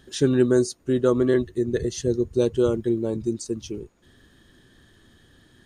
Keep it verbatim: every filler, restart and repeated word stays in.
Construction remains predominant in the Asiago Plateau until the nineteenth century.